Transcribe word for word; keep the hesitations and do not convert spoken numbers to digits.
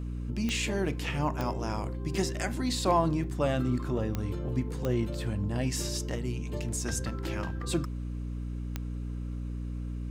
be sure to count out loud, because every song you play on the ukulele will be played to a nice, steady, and consistent count. So